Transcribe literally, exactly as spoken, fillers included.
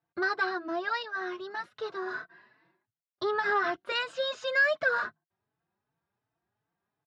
まだ迷いはありますけど、今は前進しないと。